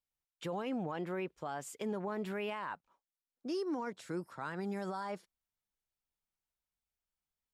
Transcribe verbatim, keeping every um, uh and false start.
Join Wondery Plus in the Wondery app. Need more true crime in your life?